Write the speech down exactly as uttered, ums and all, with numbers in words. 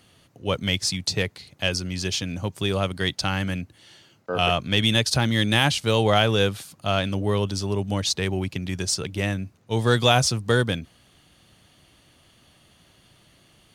what makes you tick as a musician. Hopefully you'll have a great time, and uh, maybe next time you're in Nashville, where I live, uh, and the world is a little more stable, we can do this again over a glass of bourbon.